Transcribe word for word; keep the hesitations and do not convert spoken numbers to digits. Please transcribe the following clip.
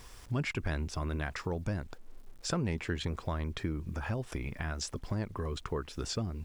Much depends on the natural bent. Some natures incline to the healthy as the plant grows towards the sun,